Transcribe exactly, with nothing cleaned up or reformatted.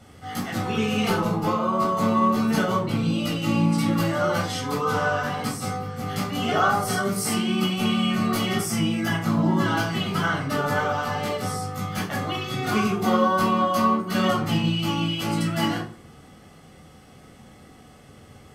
And we awoke, no need to intellectualize the awesome scene. We had seen that cool light behind our eyes. And we, we woke, no need to